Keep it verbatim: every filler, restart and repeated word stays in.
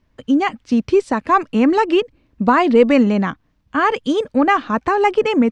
ᱤᱧᱟᱹᱜ ᱪᱤᱴᱷᱤ ᱥᱟᱠᱟᱢ ᱮᱢ ᱞᱟᱹᱜᱤᱫ ᱵᱟᱭ ᱨᱮᱵᱮᱱ ᱞᱮᱱᱟ ᱟᱨ ᱤᱧ ᱚᱱᱟ ᱦᱟᱛᱟᱣ ᱞᱟᱹᱜᱤᱫ ᱮ ᱢᱮᱛᱟᱫᱤᱧᱟ ᱾